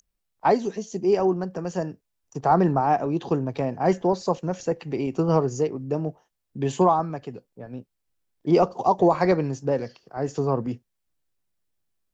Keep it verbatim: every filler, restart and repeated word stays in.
عايزه يحس بايه اول ما انت مثلا تتعامل معاه او يدخل المكان؟ عايز توصف نفسك بايه؟ تظهر ازاي قدامه بصورة عامة كده يعني؟ ايه أق- اقوى حاجة بالنسبة لك عايز تظهر بيها؟